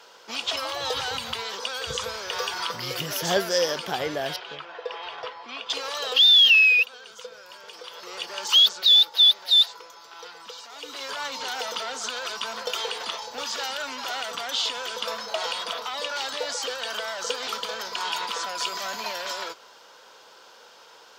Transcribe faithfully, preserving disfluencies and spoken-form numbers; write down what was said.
Bir söz paylaştı.